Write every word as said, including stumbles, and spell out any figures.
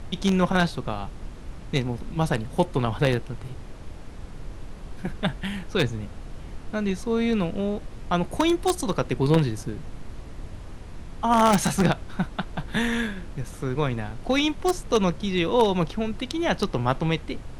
最近の話とか、ね、もうまさにホットな話題だったんで。そうですね。なんでそういうのを、あの、コインポストとかってご存知です？ああ、さすが。いやすごいな。コインポストの記事を、まあ、基本的にはちょっとまとめて、